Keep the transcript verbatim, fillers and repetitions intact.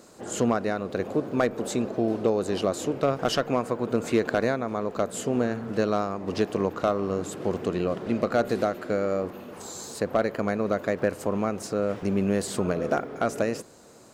Suma de anul trecut, mai puțin cu douăzeci la sută, așa cum am făcut în fiecare an, am alocat sume de la bugetul local sporturilor. Din păcate, dacă se pare că mai nou, dacă ai performanță, diminuezi sumele, da, asta este.